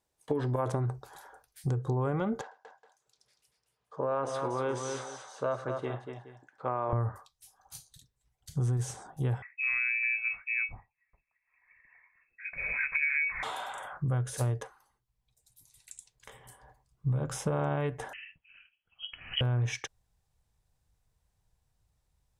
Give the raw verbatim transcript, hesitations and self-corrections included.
push button deployment class with safety cover. This, yeah. Backside. Backside. Dashed.